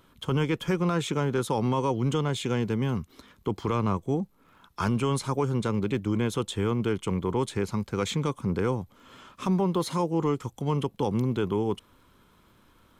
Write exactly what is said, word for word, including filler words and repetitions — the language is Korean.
저녁에 퇴근할 시간이 돼서 엄마가 운전할 시간이 되면 또 불안하고 안 좋은 사고 현장들이 눈에서 재현될 정도로 제 상태가 심각한데요. 한 번도 사고를 겪어본 적도 없는데도